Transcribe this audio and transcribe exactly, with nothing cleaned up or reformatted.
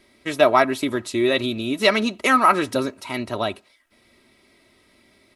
that wide receiver too that he needs. I mean, he, Aaron Rodgers doesn't tend to like